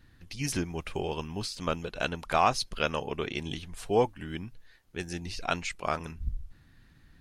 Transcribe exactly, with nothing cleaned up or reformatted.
Dieselmotoren musste man mit einem Gasbrenner oder ähnlichem vorglühen, wenn sie nicht ansprangen.